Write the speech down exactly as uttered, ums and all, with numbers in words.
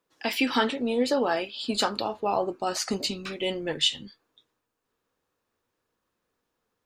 A few hundred meters away, he jumped off while the bus continued in motion.